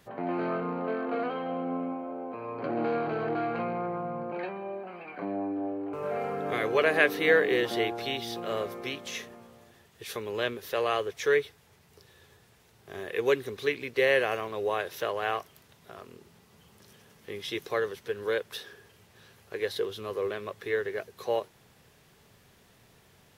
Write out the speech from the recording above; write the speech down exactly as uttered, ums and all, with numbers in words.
Alright, what I have here is a piece of beech. It's from a limb that fell out of the tree. Uh, it wasn't completely dead. I don't know why it fell out. Um, you can see part of it's been ripped. I guess it was another limb up here that got caught.